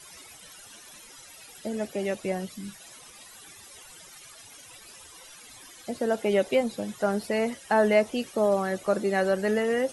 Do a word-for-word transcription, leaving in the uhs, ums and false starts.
Es lo que yo pienso. Eso es lo que yo pienso. Entonces hablé aquí con el coordinador del E D